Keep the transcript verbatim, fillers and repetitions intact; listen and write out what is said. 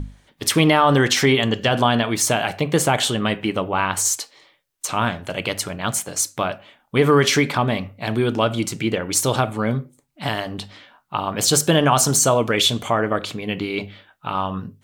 Between now and the retreat and the deadline that we've set, I think this actually might be the last time that I get to announce this, but we have a retreat coming and we would love you to be there. We still have room, and um, it's just been an awesome celebration part of our community. Um,